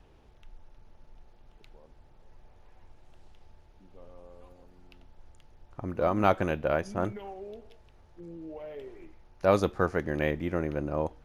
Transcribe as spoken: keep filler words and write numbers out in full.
I'm I'm not gonna die, son. No way. That was a perfect grenade. You don't even know.